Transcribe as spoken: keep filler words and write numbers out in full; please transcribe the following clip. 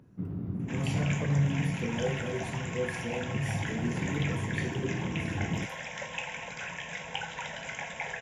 L'ancien Premier ministre grec Alexandros Tsipras est désigné pour succéder au prince.